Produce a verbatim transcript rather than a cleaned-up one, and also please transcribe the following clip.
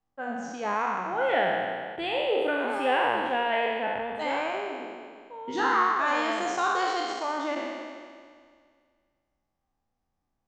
Frango desfiado. Olha, tem o frango desfiado? Já é já pronto? Tem. Já. Aí você só deixa descongelar.